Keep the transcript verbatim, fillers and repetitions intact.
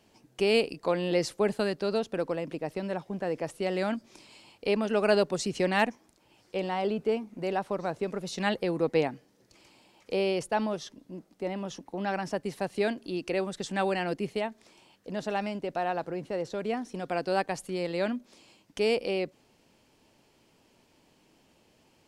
que con el esfuerzo de todos, pero con la implicación de la Junta de Castilla y León, hemos logrado posicionar en la élite de la formación profesional europea. Eh, estamos, tenemos una gran satisfacción y creemos que es una buena noticia, no solamente para la provincia de Soria, sino para toda Castilla y León, que eh,